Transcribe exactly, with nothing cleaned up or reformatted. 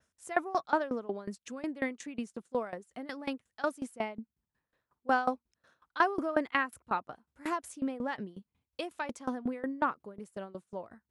Several other little ones joined their entreaties to Flora's, and at length Elsie said, "Well, I will go and ask Papa. Perhaps he may let me, if I tell him we are not going to sit on the floor."